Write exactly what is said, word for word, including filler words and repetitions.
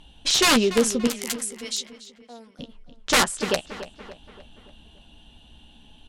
Assure you this will be an exhibition only, just a game.